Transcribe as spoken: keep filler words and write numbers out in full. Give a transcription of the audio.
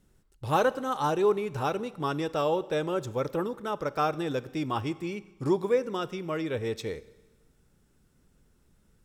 ભારતના આર્યોની ધાર્મિક માન્યતાઓ તેમજ વર્તણૂકના પ્રકારને લગતી માહિતી ઋગ્વેદમાંથી મળી રહે છે.